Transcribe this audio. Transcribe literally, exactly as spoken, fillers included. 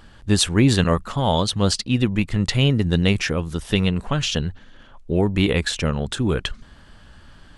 This reason or cause must either be contained in the nature of the thing in question, or be external to it.